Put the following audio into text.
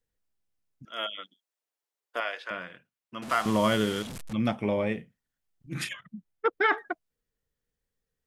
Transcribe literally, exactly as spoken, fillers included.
เออ ใช่ ๆ น้ำตาล ร้อย หรือน้ำหนัก ร้อย